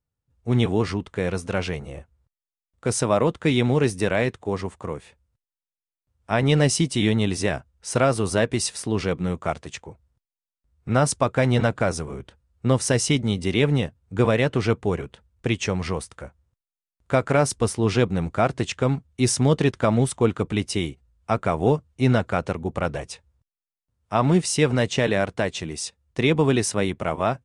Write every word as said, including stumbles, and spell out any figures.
У него жуткое раздражение. Косоворотка ему раздирает кожу в кровь. А не носить ее нельзя, сразу запись в служебную карточку. Нас пока не наказывают, но в соседней деревне, говорят, уже порют, причем жестко. Как раз по служебным карточкам и смотрит, кому сколько плетей, а кого и на каторгу продать. А мы все вначале артачились, требовали свои права